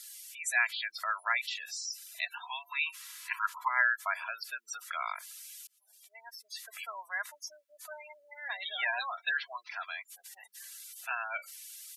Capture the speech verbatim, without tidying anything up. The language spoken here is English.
These actions are righteous and holy and required by husbands of God. Do we have some scriptural references we're bringing here? I don't yeah, know. There's one coming. Okay. Uh,